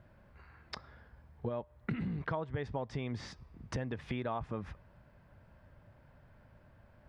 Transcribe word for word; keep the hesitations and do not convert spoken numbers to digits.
Well, college baseball teams tend to feed off of